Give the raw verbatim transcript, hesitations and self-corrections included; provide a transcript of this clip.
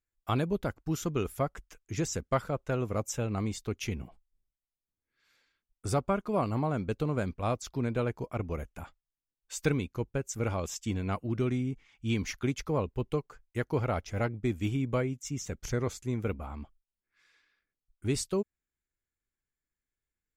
A nebo tak působil fakt, že se pachatel vracel na místo činu. Zaparkoval na malém betonovém plácku nedaleko arboreta. Strmý kopec vrhal stín na údolí, jímž kličkoval potok jako hráč rugby vyhýbající se přerostlým vrbám. Vystoup